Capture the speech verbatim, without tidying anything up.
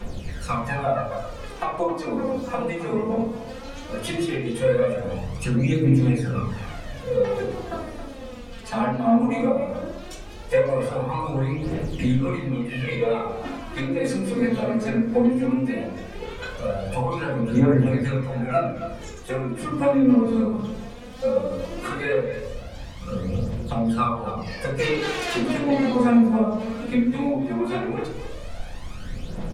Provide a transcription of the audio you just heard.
상태가 합법적으로 합리적으로 진실에 기초해가지고 정의의 기준에서 어, 잘 마무리가 되어서 한국의 비거리 민주주의가 굉장히 승승했다는 것을 보여주는데 어, 조금이라도 기여를 하게 되었다면 저는 출판인으로서 어, 크게 어, 감사하고 특히 김정욱 변호사님과 김정욱 변호사님을